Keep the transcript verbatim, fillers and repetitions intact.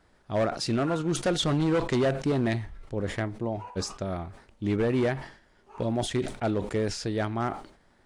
Ahora, si no nos gusta el sonido que ya tiene, por ejemplo, esta librería, podemos ir a lo que se llama